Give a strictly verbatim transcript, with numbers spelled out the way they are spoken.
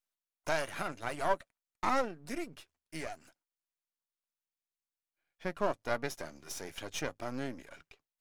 Där handlar jag aldrig igen. Hekata bestämde sig för att köpa ny mjölk.